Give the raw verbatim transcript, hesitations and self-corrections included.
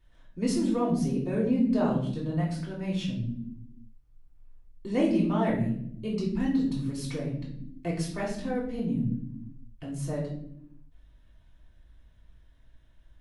Missus Romsey only indulged in an exclamation. Lady Myrie, independent of restraint, expressed her opinion, and said,